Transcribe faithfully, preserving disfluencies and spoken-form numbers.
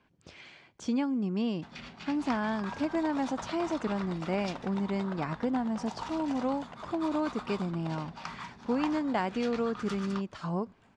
진영님이 항상 퇴근하면서 차에서 들었는데 오늘은 야근하면서 처음으로 콩으로 듣게 되네요. 보이는 라디오로 들으니 더욱